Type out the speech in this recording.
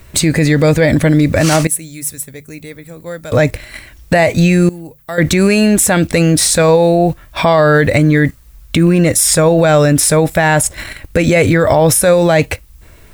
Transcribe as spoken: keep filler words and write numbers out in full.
too, because you're both right in front of me, and obviously you specifically, David Kilgour, but like that you are doing something so hard and you're doing it so well and so fast, but yet you're also like